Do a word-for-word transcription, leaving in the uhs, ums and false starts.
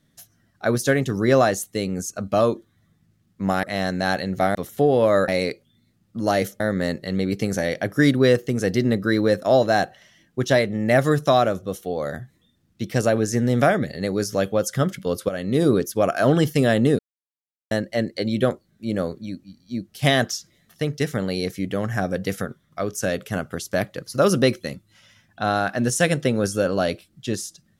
I was starting to realize things about my and that environment before my life environment, and maybe things I agreed with, things I didn't agree with, all of that, which I had never thought of before because I was in the environment and it was like what's comfortable. It's what I knew. It's what the only thing I knew. And and and you don't, you know, you you can't think differently if you don't have a different outside kind of perspective. So that was a big thing. Uh, and the second thing was that like just